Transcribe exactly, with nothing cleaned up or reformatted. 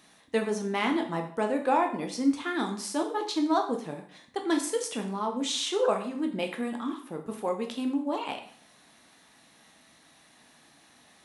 There was a man at my brother Gardner's in town so much in love with her that my sister-in-law was sure he would make her an offer before we came away.